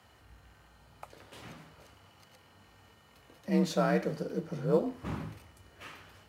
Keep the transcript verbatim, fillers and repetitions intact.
Inside of the upper hull.